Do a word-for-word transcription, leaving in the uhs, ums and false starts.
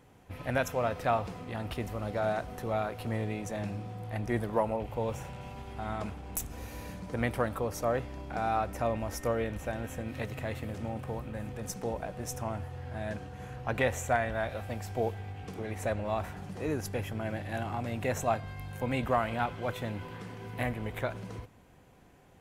And that's what I tell young kids when I go out to our communities and, and do the role model course, um, the mentoring course, sorry. Uh, I tell them my story and say, listen, education is more important than, than sport at this time. And I guess saying that, I think sport really saved my life. It is a special moment, and I mean, I guess like for me growing up, watching Andrew McCutcheon